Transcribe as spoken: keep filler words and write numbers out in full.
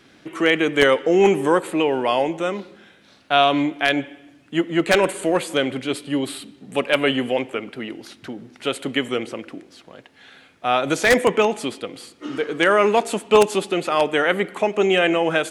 created their own workflow around them, um, and you, you cannot force them to just use whatever you want them to use, to, just to give them some tools, right? Uh, the same for build systems. There, there are lots of build systems out there. Every company I know has